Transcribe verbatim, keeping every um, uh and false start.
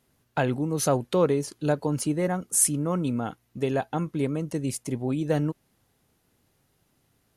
Algunos autores la consideran sinónima de la ampliamente distribuida nube.